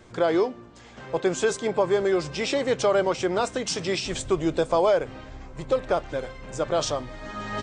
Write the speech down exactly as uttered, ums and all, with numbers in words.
kraju? O tym wszystkim powiemy już dzisiaj wieczorem o osiemnastej trzydzieści w studiu T V R. Witold Kapner, zapraszam.